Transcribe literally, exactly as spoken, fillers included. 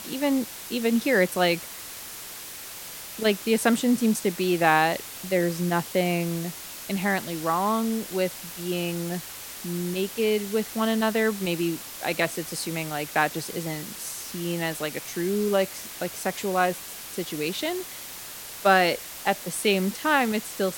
even even here, it's like like the assumption seems to be that there's nothing inherently wrong with being naked with one another. Maybe I guess it's assuming like that just isn't seen as like a true like like sexualized situation, but at the same time, it still